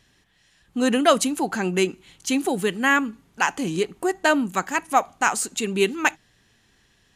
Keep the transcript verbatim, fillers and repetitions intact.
Người đứng đầu chính phủ khẳng định, chính phủ Việt Nam đã thể hiện quyết tâm và khát vọng tạo sự chuyển biến mạnh